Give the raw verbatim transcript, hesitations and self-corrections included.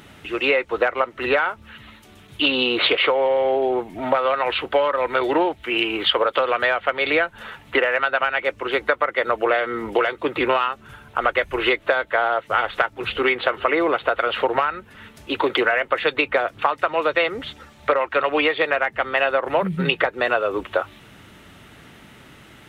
majoria i poder-la ampliar, i si això m'adona el suport al meu grup i sobretot la meva família, tirarem endavant aquest projecte perquè no volem, volem continuar amb aquest projecte que està construint Sant Feliu, l'està transformant i continuarem. Per això et dic que falta molt de temps, però el que no vull és generar cap mena de rumor ni cap mena de dubte.